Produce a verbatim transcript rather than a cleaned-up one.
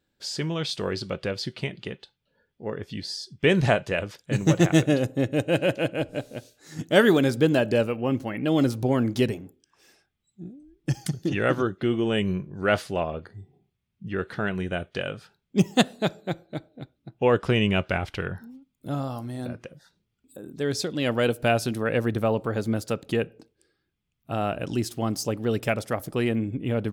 similar stories about devs who can't Git, or if you've been that dev and what happened. Everyone has been that dev at one point. No one is born Gitting. If you're ever Googling reflog, you're currently that dev. Or cleaning up after oh, man. that dev. There is certainly a rite of passage where every developer has messed up Git uh, at least once, like really catastrophically, and you had to